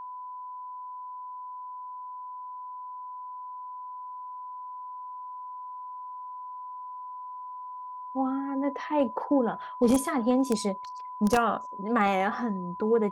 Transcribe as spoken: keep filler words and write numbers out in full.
哇，那太酷了！我觉得夏天其实你知道买很多的